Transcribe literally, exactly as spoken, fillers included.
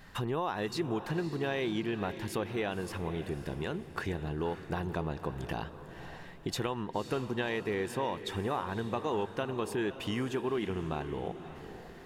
전혀 알지 못하는 분야의 일을 맡아서 해야 하는 상황이 된다면 그야말로 난감할 겁니다. 이처럼 어떤 분야에 대해서 전혀 아는 바가 없다는 것을 비유적으로 이루는 말로